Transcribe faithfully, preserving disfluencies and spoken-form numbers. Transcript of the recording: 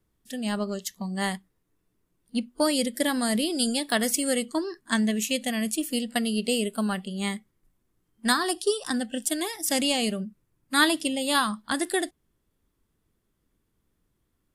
ஞாபகம் வச்சுக்கோங்க. இப்போ இருக்கிற மாதிரி நீங்கள் கடைசி வரைக்கும் அந்த விஷயத்தை நினச்சி ஃபீல் பண்ணிக்கிட்டே இருக்க மாட்டீங்க. நாளைக்கு அந்த பிரச்சனை சரியாயிரும். நாளைக்கு இல்லையா, அதுக்கடுத்து